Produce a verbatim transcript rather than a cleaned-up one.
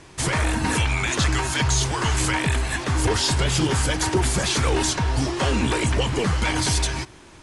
Fan, the Magic Effects Swirl Fan. For special effects professionals who only want the best.